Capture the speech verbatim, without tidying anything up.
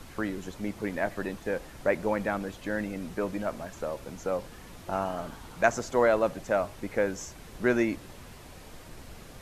free. It was just me putting effort into right going down this journey and building up myself. And so um, that's a story I love to tell, because really